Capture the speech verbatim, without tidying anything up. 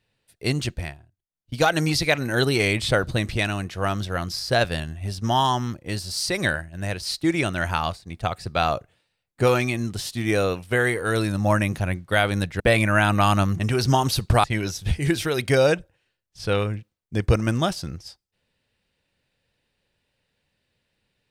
in Japan. He got into music at an early age, started playing piano and drums around seven. His mom is a singer, and they had a studio in their house, and he talks about going in the studio very early in the morning, kind of grabbing the drum, banging around on them, and to his mom's surprise, he was he was really good, so they put him in lessons.